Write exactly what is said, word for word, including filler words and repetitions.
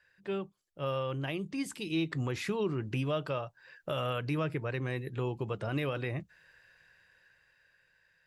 Nineties की एक मशहूर डीवा का डीवा के बारे में लोगों को बताने वाले हैं।